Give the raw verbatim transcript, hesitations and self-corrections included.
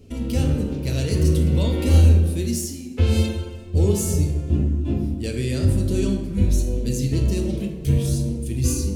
Car elle était toute bancale, Félicie aussi. Il y avait un fauteuil en plus, mais il était rempli de puces, Félicie.